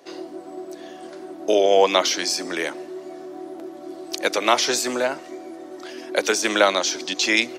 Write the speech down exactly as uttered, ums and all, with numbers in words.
о нашей земле. Это наша земля, это земля наших детей,